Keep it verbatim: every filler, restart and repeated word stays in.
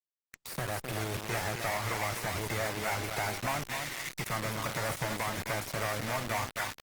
szereplő lehet a rovarfehérje előállításban. Itt van velünk a telefonban Perce Raimond, a